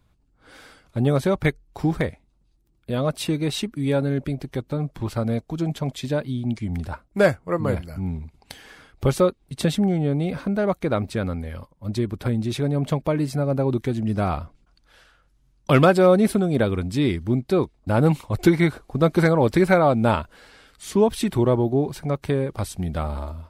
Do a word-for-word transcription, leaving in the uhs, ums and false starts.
안녕하세요. 백구 회. 양아치에게 십위안을 삥 뜯겼던 부산의 꾸준 청취자 이인규입니다. 네, 오랜만입니다. 네, 음. 벌써 이천십육 년이 한 달밖에 남지 않았네요. 언제부터인지 시간이 엄청 빨리 지나간다고 느껴집니다. 얼마 전이 수능이라 그런지 문득 나는 어떻게 고등학교 생활을 어떻게 살아왔나 수없이 돌아보고 생각해 봤습니다.